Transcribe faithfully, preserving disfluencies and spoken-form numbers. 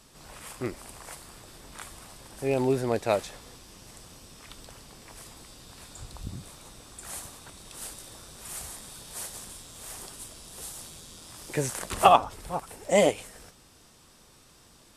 Hmm. Maybe I'm losing my touch. Because, oh, fuck, hey.